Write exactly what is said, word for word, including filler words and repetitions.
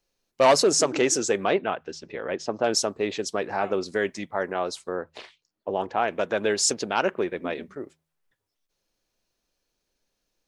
But also in some cases, they might not disappear, right? Sometimes some patients might have those very deep hard no's for a long time, but then there's symptomatically, they might improve.